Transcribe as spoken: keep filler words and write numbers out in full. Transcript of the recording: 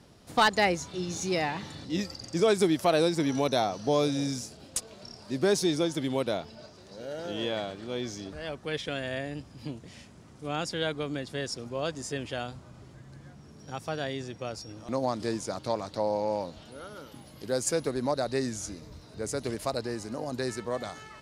Father is easier. It's, it's not easy to be father, it's not easy to be mother, but it's, the best way is not easy to be mother. Yeah, yeah, it's not easy. That's your question, eh? We answer the government first, but all the same, Sha. Our father is easy person. No one day is at all, at all. Yeah. It is said to be mother day easy. It is said to be father day easy. No one day is a brother.